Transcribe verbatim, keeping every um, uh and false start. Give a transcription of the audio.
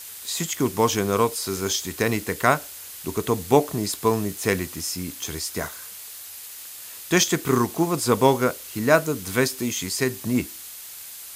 Всички от Божия народ са защитени така, докато Бог не изпълни целите си чрез тях. Те ще пророкуват за Бога хиляда двеста и шейсет дни.